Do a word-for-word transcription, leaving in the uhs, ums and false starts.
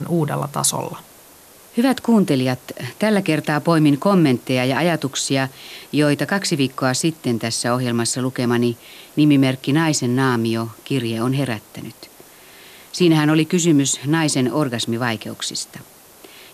uudella tasolla. Hyvät kuuntelijat, tällä kertaa poimin kommentteja ja ajatuksia, joita kaksi viikkoa sitten tässä ohjelmassa lukemani nimimerkki Naisen naamio -kirje on herättänyt. Siinähän oli kysymys naisen orgasmivaikeuksista.